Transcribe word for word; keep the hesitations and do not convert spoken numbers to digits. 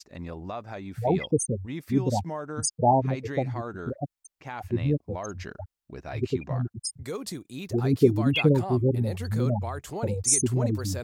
and you'll love how you feel. Refuel smarter, hydrate harder, caffeinate larger with I Q Bar. Go to eat I Q bar dot com and enter code bar twenty to get twenty percent